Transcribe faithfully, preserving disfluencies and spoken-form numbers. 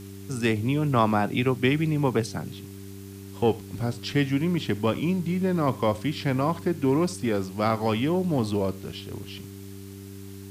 ذهنی و نامرئی رو ببینیم و بسنجیم. خب پس چجوری میشه با این دید ناکافی شناخت درستی از وقایع و موضوعات داشته باشیم؟